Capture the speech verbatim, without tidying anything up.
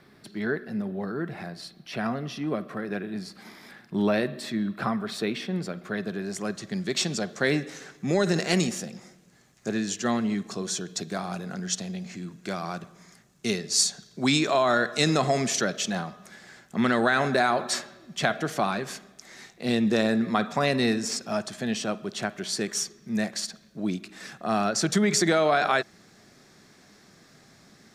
Spirit and the Word has challenged you. I pray that it has led to conversations. I pray that it has led to convictions. I pray more than anything that it has drawn you closer to God and understanding who God is. We are in the home stretch now. I'm going to round out chapter five, and then my plan is uh, to finish up with chapter six next week. Uh, so two weeks ago, I... I